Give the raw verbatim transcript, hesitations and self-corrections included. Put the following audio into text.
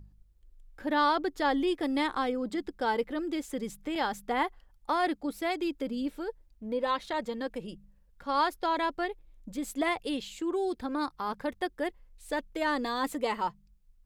खराब चाल्ली कन्नै आयोजत कार्यक्रम दे सरिस्ते आस्तै हर कुसै दी तरीफ निराशाजनक ही, खास तौरा पर जिसलै एह् शुरू थमां आखर तक्कर सत्यानास गै हा।